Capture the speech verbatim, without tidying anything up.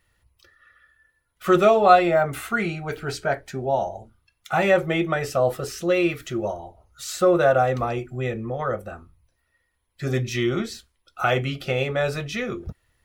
For though I am free with respect to all, I have made myself a slave to all, so that I might win more of them. To the Jews, I became as a Jew,